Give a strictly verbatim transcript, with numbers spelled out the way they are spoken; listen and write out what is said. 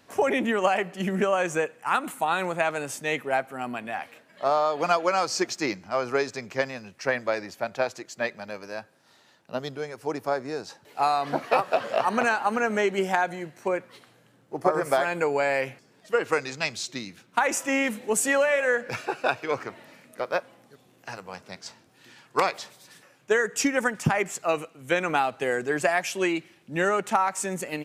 point in your life do you realize that I'm fine with having a snake wrapped around my neck? Uh, when, I, when I was sixteen, I was raised in Kenya and trained by these fantastic snake men over there. And I've been doing it forty-five years. Um, I'm, I'm, gonna, I'm gonna maybe have you put, we'll put our him friend back. away. He's a very friend. His name's Steve. Hi, Steve. We'll see you later. You're welcome. Got that? Attaboy, thanks. Right. There are two different types of venom out there. There's actually neurotoxins and